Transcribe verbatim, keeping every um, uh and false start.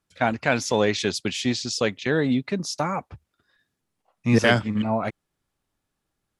kind of kind of salacious, but she's just like, Jerry, you can stop. And he's yeah. like, you know, I